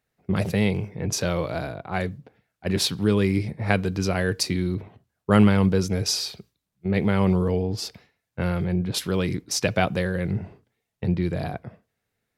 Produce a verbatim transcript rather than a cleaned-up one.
my thing. And so uh, I I just really had the desire to run my own business, make my own rules, um, and just really step out there and and do that.